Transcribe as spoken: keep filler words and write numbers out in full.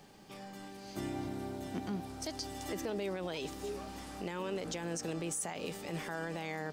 Mm-mm. Sit. It's going to be a relief knowing that Jonah's going to be safe and her there